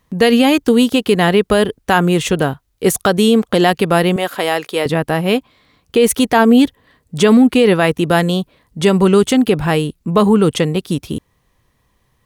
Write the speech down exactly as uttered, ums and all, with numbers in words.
دریائے توی کے کنارے پر تعمیر شدہ اس قدیم قلعہ کے بارے میں خیال کیا جاتا ہے کہ اس کی تعمیر جموں کے روایتی بانی جمبو لوچن کے بھائی بہو لوچن نے کی تھی۔